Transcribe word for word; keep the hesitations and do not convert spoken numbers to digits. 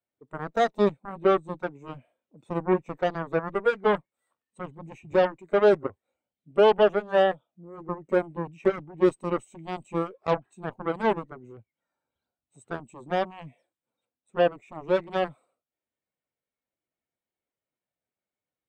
Pamiętacie, moi drodzy, także obserwujcie kanał zawodowego, coś będzie się działo ciekawego. Do obawienia miłego weekendu. Dzisiaj o dwudziestej rozstrzygnięcie aukcji na hulajnowy, także zostańcie z nami. Sławek się żegna.